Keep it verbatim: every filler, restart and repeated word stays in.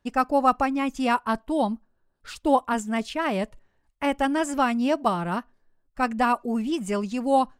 никакого понятия о том, что означает это название бара, когда увидел его